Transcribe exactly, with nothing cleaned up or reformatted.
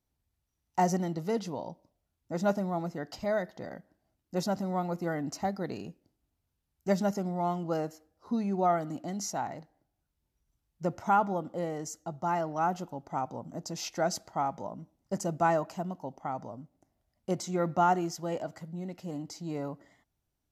as an individual. There's nothing wrong with your character. There's nothing wrong with your integrity. There's nothing wrong with who you are on the inside. The problem is a biological problem. It's a stress problem. It's a biochemical problem. It's your body's way of communicating to you